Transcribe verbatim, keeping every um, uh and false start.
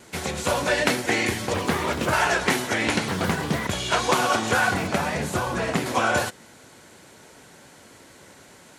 So many people who are trying to be free, and while I'm traveling by so many words.